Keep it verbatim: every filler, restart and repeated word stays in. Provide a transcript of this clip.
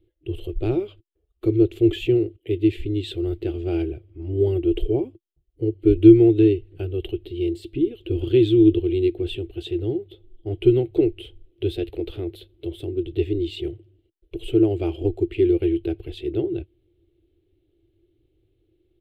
D'autre part, comme notre fonction est définie sur l'intervalle moins de trois, on peut demander à notre T I Nspire de résoudre l'inéquation précédente en tenant compte de cette contrainte d'ensemble de définition. Pour cela, on va recopier le résultat précédent.